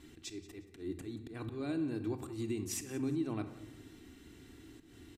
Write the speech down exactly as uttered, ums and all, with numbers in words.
Recep Tayyip Erdogan doit présider une cérémonie dans la